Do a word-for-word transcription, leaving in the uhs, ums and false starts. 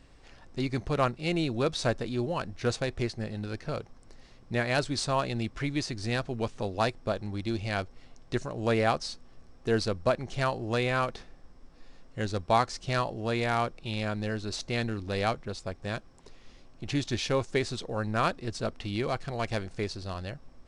that you can put on any website that you want just by pasting that into the code. Now, as we saw in the previous example with the like button, we do have different layouts. There's a button count layout, there's a box count layout, and there's a standard layout just like that. You choose to show faces or not, it's up to you. I kind of like having faces on there.